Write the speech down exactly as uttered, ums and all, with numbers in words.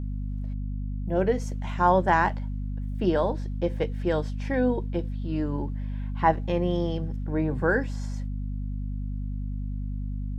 Notice how that feels, if it feels true, if you have any reverse